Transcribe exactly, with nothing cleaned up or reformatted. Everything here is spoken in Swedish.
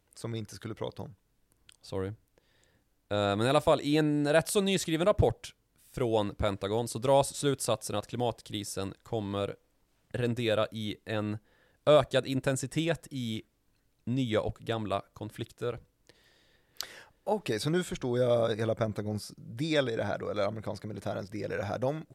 Som vi inte skulle prata om. Sorry. Uh, men i alla fall, i en rätt så nyskriven rapport från Pentagon så dras slutsatsen att klimatkrisen kommer rendera i en ökad intensitet i nya och gamla konflikter. Okej, okay, så nu förstår jag hela Pentagons del i det här då, eller amerikanska militärens del i det här. De